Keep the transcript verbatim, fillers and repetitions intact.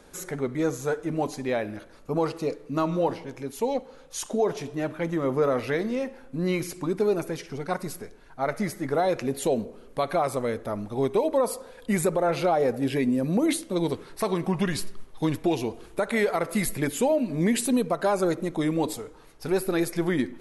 как бы без эмоций реальных. Вы можете наморщить лицо, скорчить необходимое выражение, не испытывая настоящих чувств, как артисты. Артист играет лицом, показывает там какой-то образ, изображая движение мышц, какой-нибудь культурист, какую-нибудь позу, так и артист лицом, мышцами показывает некую эмоцию. Соответственно, если вы